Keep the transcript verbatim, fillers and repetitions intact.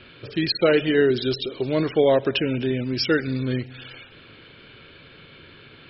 The feast site here is just a wonderful opportunity, and we certainly